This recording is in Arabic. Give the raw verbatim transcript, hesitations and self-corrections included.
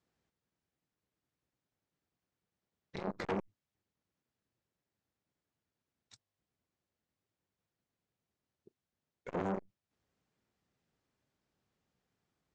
اوكي. تمام.